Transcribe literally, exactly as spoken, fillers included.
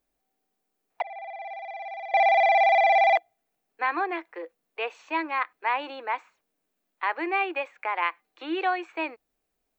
まもなく列車が参ります。危ないですから黄色い線